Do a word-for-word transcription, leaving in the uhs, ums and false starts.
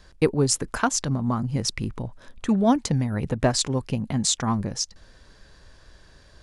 It was the custom among his people to want to marry the best-looking and strongest.